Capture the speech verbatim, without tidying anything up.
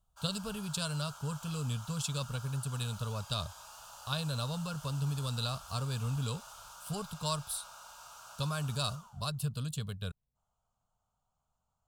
తదుపరి విచారణ కోర్టులో నిర్దోషిగా ప్రకటించబడిన తరువాత, ఆయన నవంబర్ పంతొమ్మిది వందల అరవై రెండులో ఫోర్త్ కార్ప్స్ కమాండ్గా బాధ్యతలు చేపట్టారు.